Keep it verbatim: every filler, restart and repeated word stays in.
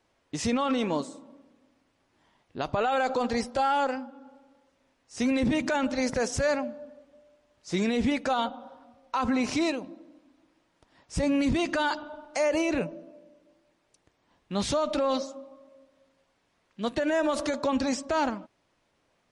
Y sinónimos. La palabra contristar significa entristecer, significa afligir, significa herir. Nosotros no tenemos que contristar.